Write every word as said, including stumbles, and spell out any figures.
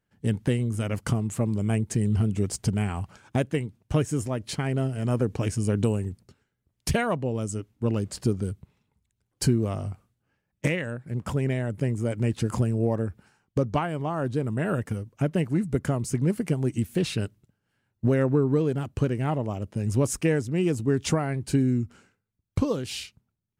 in things that have come from the nineteen hundreds to now. I think places like China and other places are doing terrible as it relates to the to uh, air and clean air and things of that nature, clean water. But by and large, in America, I think we've become significantly efficient where we're really not putting out a lot of things. What scares me is we're trying to push